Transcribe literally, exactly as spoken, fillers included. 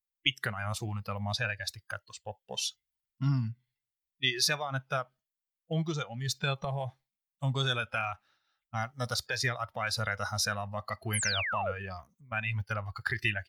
pitkän ajan suunnitelmaa selkeästikään tuossa Poppossa. Mm. Niin se vaan, että onko se omistajataho, onko siellä tämä, näitä special advisoreitahan siellä on vaikka kuinka ja paljon, ja mä en ihmettele vaikka Kritilläkin